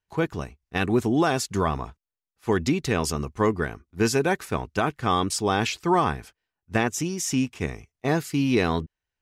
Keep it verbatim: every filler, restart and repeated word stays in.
quickly, and with less drama. For details on the program, visit eckfeldt dot com slash thrive. That's E C K F E L